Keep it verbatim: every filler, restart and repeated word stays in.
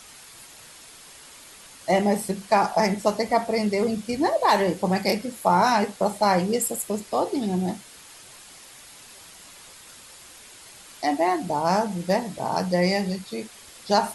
É, mas se ficar, a gente só tem que aprender o itinerário, aí, como é que a gente faz para sair, essas coisas todinhas, né? É verdade, verdade. Aí a gente já